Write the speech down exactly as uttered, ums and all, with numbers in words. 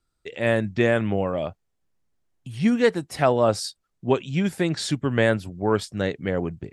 and Dan Mora, you get to tell us what you think Superman's worst nightmare would be.